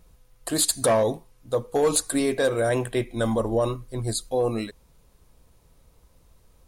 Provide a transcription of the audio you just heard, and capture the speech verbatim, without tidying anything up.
Christgau, the poll's creator, ranked it number one in his own list.